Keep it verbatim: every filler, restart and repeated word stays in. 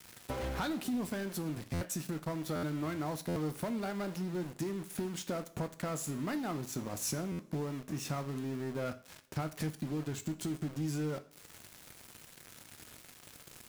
Hallo Kinofans und herzlich willkommen zu einer neuen Ausgabe von Leinwandliebe, dem Filmstart-Podcast. Mein Name ist Sebastian und ich habe mir wieder tatkräftige Unterstützung für diese